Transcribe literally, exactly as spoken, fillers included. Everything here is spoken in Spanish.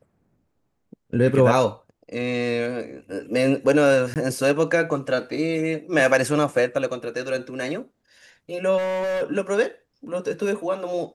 Lo he ¿Qué tal? probado. Eh, en- bueno, en su época contraté, me apareció una oferta, lo contraté durante un año y lo, lo probé, lo estuve jugando